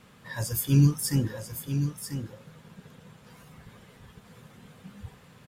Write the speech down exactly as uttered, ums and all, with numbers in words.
Has a female singer.